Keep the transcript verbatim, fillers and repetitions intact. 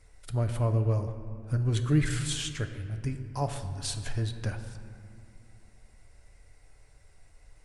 my father well, and was grief-stricken at the awfulness of his death.